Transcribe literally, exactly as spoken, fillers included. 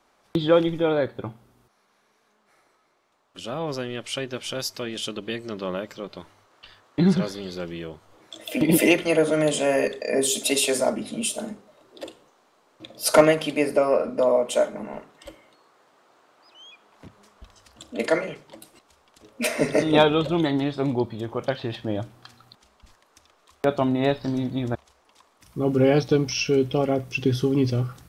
Idź do nich do elektro. Żało, zanim ja przejdę przez to i jeszcze dobiegnę do elektro, to zaraz mnie zabiją. Filip nie rozumie, że szybciej się zabić niż ten. Z kamyki biec do, do czerno, no. Nie, Kamil? Ja rozumiem, nie jestem głupi, tylko tak się śmieję. Ja to nie jestem i dziwne. Dobra, ja jestem przy torach, przy tych suwnicach.